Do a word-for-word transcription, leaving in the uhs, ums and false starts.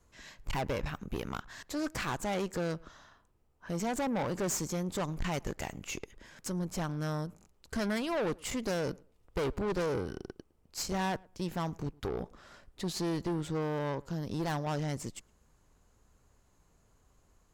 台北旁边嘛，就是卡在一个很像在某一个时间状态的感觉。怎么讲呢？可能因为我去的北部的其他地方不多，就是例如说可能宜兰我好像也只去